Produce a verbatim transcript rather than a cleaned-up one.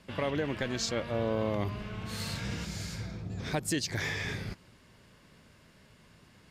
Проблема, конечно, э, отсечка.